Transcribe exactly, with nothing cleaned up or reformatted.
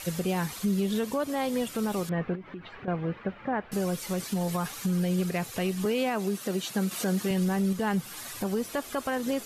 ноября. Ежегодная международная туристическая выставка открылась восьмого ноября в Тайбэе в выставочном центре Наньган. Выставка продлится